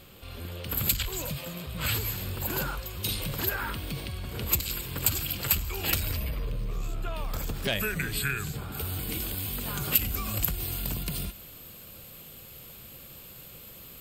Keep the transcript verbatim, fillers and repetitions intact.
Okay. Finish him.